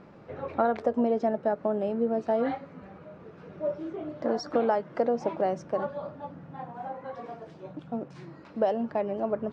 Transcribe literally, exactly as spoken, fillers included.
और अब तक मेरे चैनल पे आप लोग नए व्यूअर्स आए तो इसको लाइक करो, सब्सक्राइब करो और बेल आइकन का बटन